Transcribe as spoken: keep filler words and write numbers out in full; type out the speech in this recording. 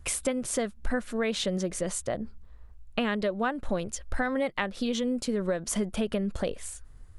Extensive perforations existed, and at one point, permanent adhesion to the ribs had taken place.